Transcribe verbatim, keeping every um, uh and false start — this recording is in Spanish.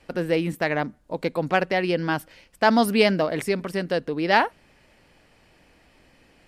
de Instagram o que comparte a alguien más, estamos viendo el cien por ciento de tu vida,